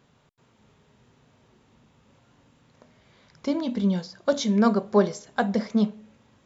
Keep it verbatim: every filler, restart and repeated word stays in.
ты мне принес очень много полис отдохни